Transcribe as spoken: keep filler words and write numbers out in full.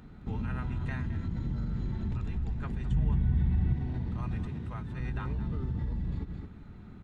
uống Arabica, tôi thích uống cà phê chua, còn này thích cà phê đắng.